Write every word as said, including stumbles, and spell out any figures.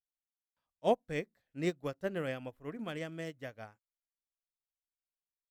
OPEC nĩ ngwatanĩro ya mabũrũri marĩa menjaga